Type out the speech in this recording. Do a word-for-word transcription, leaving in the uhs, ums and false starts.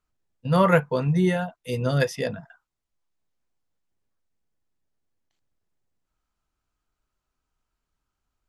No respondía y no decía nada.